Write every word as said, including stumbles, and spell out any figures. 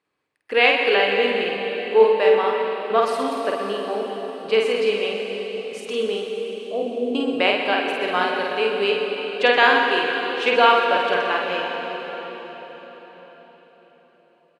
Crack climbing میں کوہ پیما مخصوص تکنیکوں جیسے جیمنگ، اسٹیمنگ، اوپننگ بیک کا استعمال کرتے ہوئے چٹان کے شگاف پر چڑھتا ہے۔